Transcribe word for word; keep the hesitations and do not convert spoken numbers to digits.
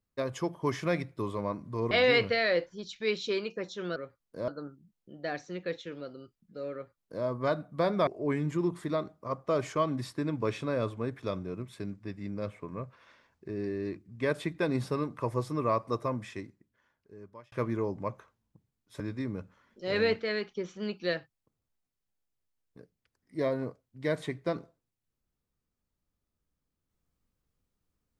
Yani çok hoşuna gitti o zaman. Doğru değil Evet mi? evet hiçbir şeyini kaçırmadım. Ya, Dersini kaçırmadım. Doğru. ya ben ben de oyunculuk filan, hatta şu an listenin başına yazmayı planlıyorum senin dediğinden sonra. Ee, gerçekten insanın kafasını rahatlatan bir şey. Ee, başka biri olmak. Sen değil mi? Yani Evet evet kesinlikle. yani gerçekten